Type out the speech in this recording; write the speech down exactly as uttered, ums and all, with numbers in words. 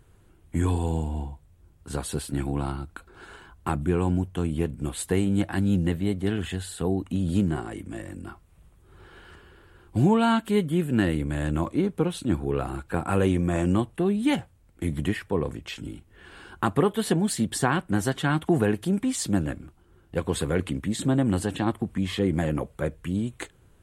Jo, zase Sněhulák. A bylo mu to jedno, stejně ani nevěděl, že jsou i jiná jména. Hulák je divné jméno i pro Sněhuláka, ale jméno to je, i když poloviční. A proto se musí psát na začátku velkým písmenem. Jako se velkým písmenem na začátku píše jméno Pepík